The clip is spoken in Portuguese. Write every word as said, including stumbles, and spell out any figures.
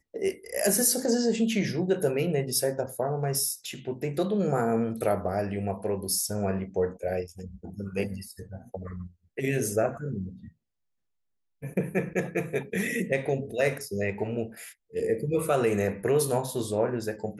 É, às vezes, só que às vezes a gente julga também, né, de certa forma, mas, tipo, tem todo uma, um trabalho, uma produção ali por trás, né, também, de certa forma. Exatamente. É complexo, né? Como, é como eu falei, né? Para os nossos olhos é complexo.